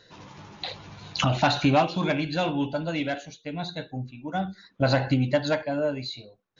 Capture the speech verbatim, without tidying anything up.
El festival s'organitza al voltant de diversos temes que configuren les activitats de cada edició.